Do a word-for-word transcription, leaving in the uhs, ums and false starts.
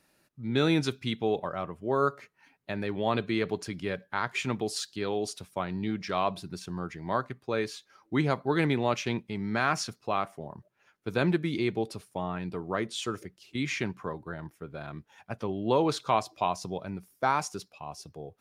millions of people are out of work and they want to be able to get actionable skills to find new jobs in this emerging marketplace. We have, we're going to be launching a massive platform for them to be able to find the right certification program for them at the lowest cost possible and the fastest possible